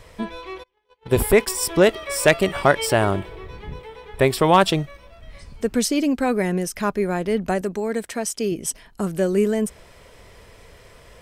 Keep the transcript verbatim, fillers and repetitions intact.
The fixed split second heart sound. Thanks for watching. The preceding program is copyrighted by the Board of Trustees of the Leland